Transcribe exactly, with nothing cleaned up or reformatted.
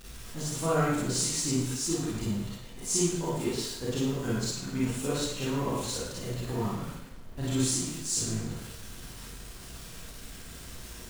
As the firing for the sixteenth still continued, it seemed obvious that General Ernst would be the first general officer to enter Coamo and to receive its surrender.